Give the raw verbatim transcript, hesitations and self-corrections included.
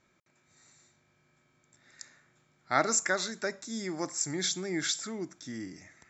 а расскажи такие вот смешные шутки